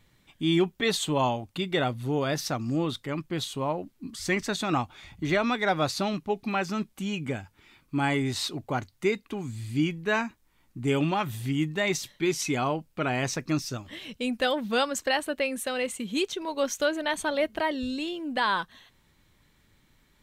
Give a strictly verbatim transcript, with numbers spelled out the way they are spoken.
E o pessoal que gravou essa música é um pessoal sensacional. Já é uma gravação um pouco mais antiga, mas o Quarteto Vida deu uma vida especial para essa canção. Então vamos, presta atenção nesse ritmo gostoso e nessa letra linda.